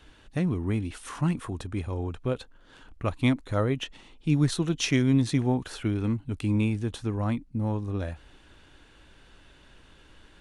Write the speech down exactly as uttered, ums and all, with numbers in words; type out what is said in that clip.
They were really frightful to behold, but, plucking up courage, he whistled a tune as he walked through them, looking neither to the right nor the left.